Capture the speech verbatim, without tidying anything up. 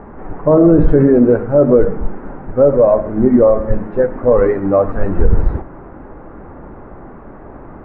Conlon studied under Herbert Verbock in New York and Jeff Corey in Los Angeles.